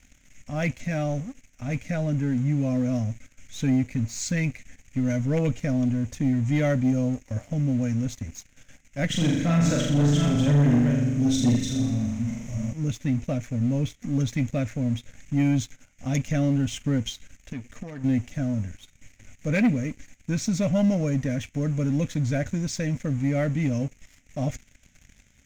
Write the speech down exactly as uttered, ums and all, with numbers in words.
iCal, iCalendar U R L so you can sync your Avroa calendar to your V R B O or HomeAway listings. Actually, the concept works with every listings, uh, listing platform. Most listing platforms use iCalendar scripts to coordinate calendars. But anyway, this is a HomeAway dashboard, but it looks exactly the same for V R B O. Off